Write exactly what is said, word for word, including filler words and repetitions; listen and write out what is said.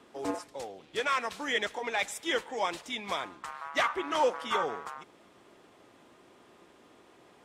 Oh, you're not a brain, you're coming like Scarecrow and Tin Man. You're Pinocchio.